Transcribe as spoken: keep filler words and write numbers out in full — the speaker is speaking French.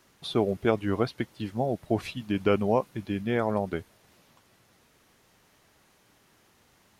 seront perdus respectivement au profit des Danois et des Néerlandais.